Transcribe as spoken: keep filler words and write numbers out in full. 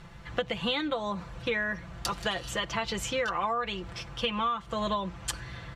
But the handle here, up that attaches here, already came off. The little